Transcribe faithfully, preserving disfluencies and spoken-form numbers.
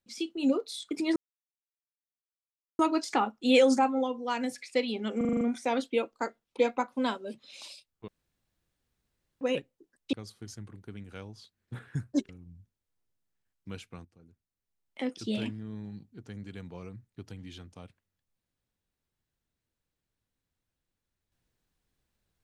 cinco minutos e tinhas logo atestado. E eles davam logo lá na secretaria, não, não precisavas preocupar, preocupar com nada. Ué. O caso foi sempre um bocadinho reles. Mas pronto, olha. Okay. Eu, tenho, eu tenho de ir embora, eu tenho de ir jantar.